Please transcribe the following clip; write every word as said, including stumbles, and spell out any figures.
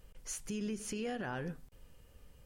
stiliserar